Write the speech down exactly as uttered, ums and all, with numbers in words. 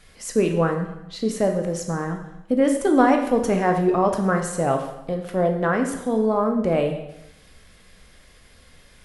"Sweet one," she said with a smile, "it is delightful to have you all to myself, and for a nice whole long day."